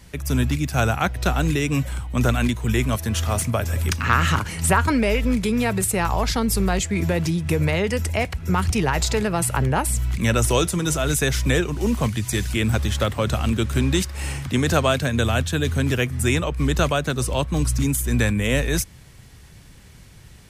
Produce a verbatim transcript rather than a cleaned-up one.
So eine digitale Akte anlegen und dann an die Kollegen auf den Straßen weitergeben. Aha, Sachen melden ging ja bisher auch schon, zum Beispiel über die Gemeldet-App. Macht die Leitstelle was anders? Ja, das soll zumindest alles sehr schnell und unkompliziert gehen, hat die Stadt heute angekündigt. Die Mitarbeiter in der Leitstelle können direkt sehen, ob ein Mitarbeiter des Ordnungsdienstes in der Nähe ist.